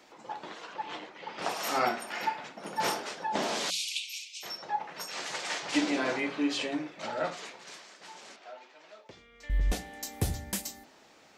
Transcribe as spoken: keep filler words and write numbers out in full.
Alright. Give me an I V, please, Jane. Alright.